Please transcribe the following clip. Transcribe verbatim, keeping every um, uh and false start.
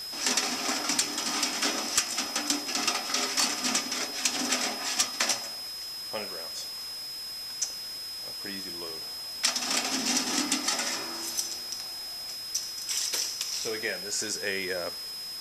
one hundred rounds. Pretty easy to load. So again, this is a uh,